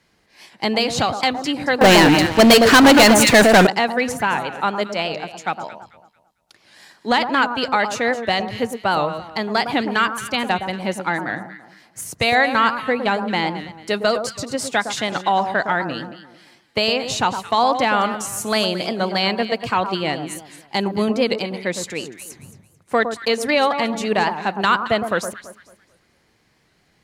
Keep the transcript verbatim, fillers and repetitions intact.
And they shall empty her land when they come against her from every side on the day of trouble. Let not the archer bend his bow, and let him not stand up in his armor. Spare not her young men, devote to destruction all her army. They shall fall down slain in the land of the Chaldeans, and wounded in her streets. For Israel and Judah have not been forsaken.